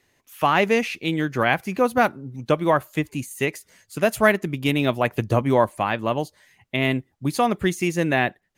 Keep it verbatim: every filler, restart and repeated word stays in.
five-ish in your draft. He goes about W R fifty-six. So that's right at the beginning of like the W R five levels. And we saw in the preseason that